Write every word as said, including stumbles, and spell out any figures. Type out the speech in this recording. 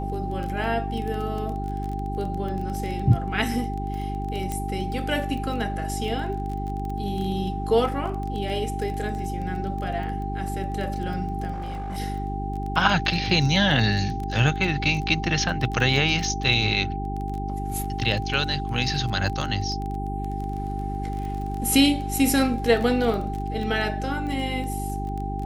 fútbol rápido, fútbol, no sé, normal. Este, yo practico natación y corro, y ahí estoy transicionando para hacer triatlón también. Ah, qué genial. La verdad que, que, que interesante. Por ahí hay este triatlones, como dices, o maratones. Sí, sí son, bueno, el maratón es